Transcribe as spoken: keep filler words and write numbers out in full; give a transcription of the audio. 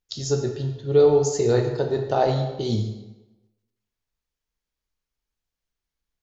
Pesquisa de pintura oceânica de Taipei